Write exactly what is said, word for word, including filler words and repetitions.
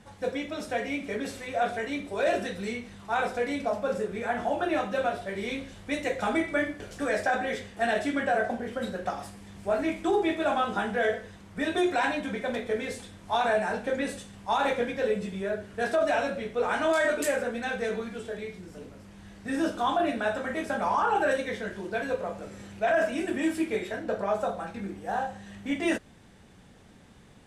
The people studying chemistry are studying coercively, are studying compulsively, and how many of them are studying with a commitment to establish an achievement or accomplishment in the task? Only two people among one hundred will be planning to become a chemist or an alchemist or a chemical engineer. Rest of the other people, unavoidably as a minor, they are going to study it in the syllabus. This is common in mathematics and all other educational tools. That is the problem. Whereas in vivification, the process of multimedia, it is